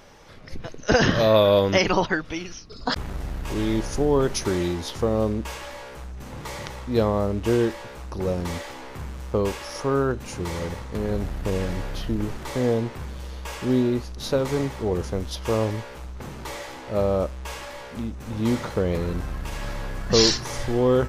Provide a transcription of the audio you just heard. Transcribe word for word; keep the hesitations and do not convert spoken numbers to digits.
um, Anal herpes. We four trees from yonder glen. Hope for joy and hand to hand. We seven orphans from uh, Ukraine. Hope for